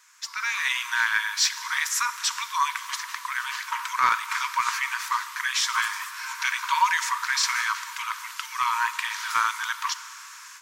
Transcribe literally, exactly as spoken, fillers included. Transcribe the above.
Stare in eh, sicurezza, soprattutto anche questi piccoli eventi culturali che dopo alla fine fa crescere un territorio, fa crescere appunto la cultura anche nella, nelle prospettive.